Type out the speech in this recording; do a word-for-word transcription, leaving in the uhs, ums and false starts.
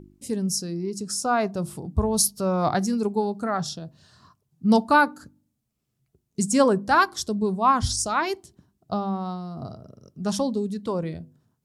референсы этих сайтов просто один другого краше. Но как сделать так, чтобы ваш сайт э, дошел до аудитории?